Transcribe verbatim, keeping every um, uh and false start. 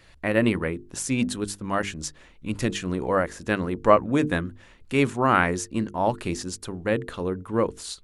At any rate, the seeds which the Martians, intentionally or accidentally, brought with them gave rise, in all cases, to red-colored growths.